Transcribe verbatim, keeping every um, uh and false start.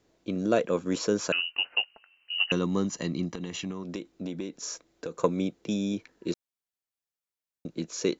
In light of recent developments and international de- debates, the committee is it said